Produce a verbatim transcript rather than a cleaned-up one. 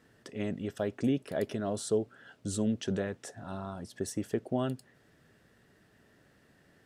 and if I click, I can also zoom to that uh, specific one.